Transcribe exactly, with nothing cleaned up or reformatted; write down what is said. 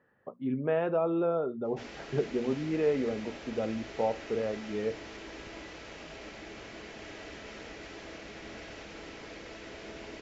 Il metal, da quello che devo dire, io vengo più dall'hip hop, reggae.